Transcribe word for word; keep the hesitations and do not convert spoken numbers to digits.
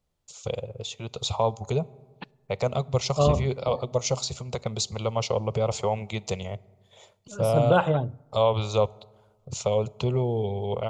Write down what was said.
في شلة أصحاب وكده. فكان أكبر شخص اه. فيه أو أكبر شخص فيهم ده كان بسم الله ما شاء الله بيعرف يعوم جدا يعني. ف سباح يعني. اه بالظبط. فقلت له